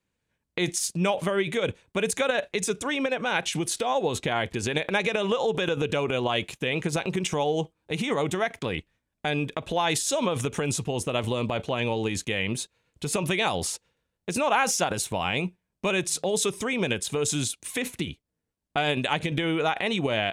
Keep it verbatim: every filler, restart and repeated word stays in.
It's not very good, but it's got a it's a three minute match with Star Wars characters in it, and I get a little bit of the Dota like thing because I can control a hero directly and apply some of the principles that I've learned by playing all these games to something else. It's not as satisfying, but it's also three minutes versus fifty, and I can do that anywhere